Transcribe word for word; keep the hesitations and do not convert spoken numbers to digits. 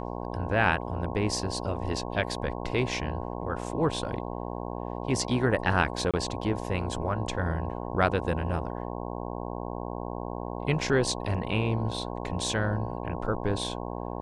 and that on the basis of his expectation or foresight, he is eager to act so as to give things one turn rather than another. Interest and aims, concern and purpose